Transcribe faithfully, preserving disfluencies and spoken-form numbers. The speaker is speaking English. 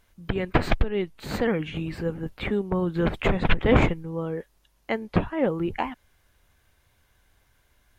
The anticipated synergies of the two modes of transportation were entirely absent.